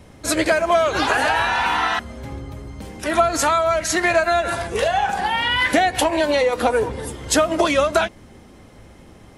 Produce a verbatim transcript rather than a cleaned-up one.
맞습니까, 여러분? 이번 사월 십일에는 대통령의 역할을 정부 여당